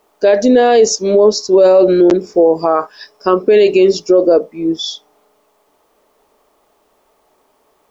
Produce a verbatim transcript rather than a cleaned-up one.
Gardiner is most well known for her campaign against drug abuse.